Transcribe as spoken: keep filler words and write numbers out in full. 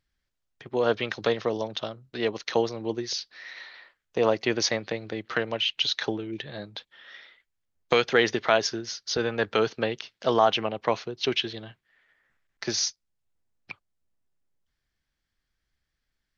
People have been complaining for a long time. Yeah, with Coles and Woolies, they like do the same thing. They pretty much just collude and both raise their prices, so then they both make a large amount of profits, which is, you know, because